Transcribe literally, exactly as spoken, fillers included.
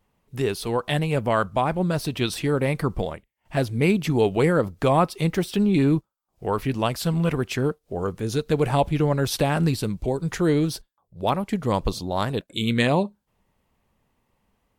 This or any of our Bible messages here at Anchor Point has made you aware of God's interest in you, or if you'd like some literature or a visit that would help you to understand these important truths, why don't you drop us a line at email